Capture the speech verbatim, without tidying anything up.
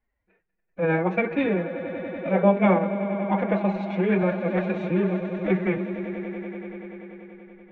É uma série que ela é boa pra qualquer pessoa assistir, né? Ela é bem acessível, enfim.